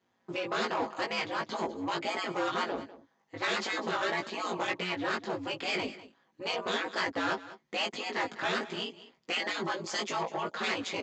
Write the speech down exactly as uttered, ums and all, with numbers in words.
વિમાનો અને રથો વગેરે વાહનો, રાજા મહારથીઓ માટે રથ વગેરે નિર્માણ કરતા તેથી રથકારથી તેના વંશજો ઓળખાય છે.